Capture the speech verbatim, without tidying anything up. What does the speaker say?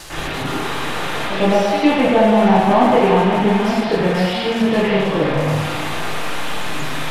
On assure également la vente et la maintenance de machines agricoles.